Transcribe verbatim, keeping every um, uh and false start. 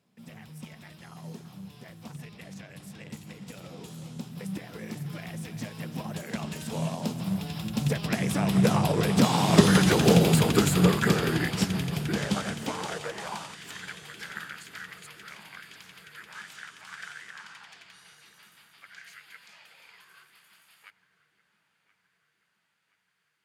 Depths yet I know that fascinations lead me to mysterious passages that wander on this world. The place of no return in the walls of this little cage. Living and far beyond.